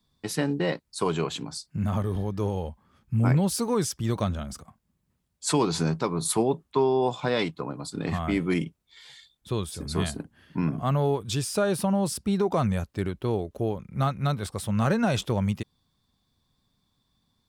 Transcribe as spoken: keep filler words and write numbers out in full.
目線で掃除をします。なるほど。ものすごいスピード感じゃないですか。はい、そうですね。多分相当速いと思いますね、はい、エフピーブイ。そうですよね。そうですね。うん、あの実際そのスピード感でやってるとこう な, なんですかその慣れない人が見て